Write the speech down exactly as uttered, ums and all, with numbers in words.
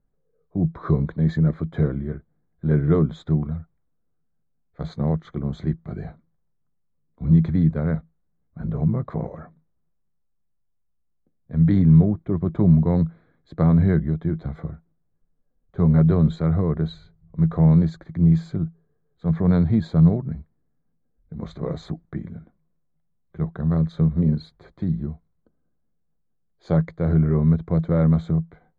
hopsjunkna i sina fåtöljer eller rullstolar. Fast snart skulle hon slippa det. Hon gick vidare, men de var kvar. En bilmotor på tomgång spann högljutt utanför. Tunga dunsar hördes och mekanisk gnissel som från en hissanordning. Det måste vara sopbilen. Klockan var alltså minst tio. Sakta höll rummet på att värmas upp